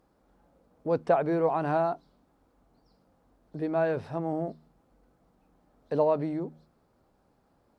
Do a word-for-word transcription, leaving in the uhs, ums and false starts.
والتعبير عنها بما يفهمه الغبي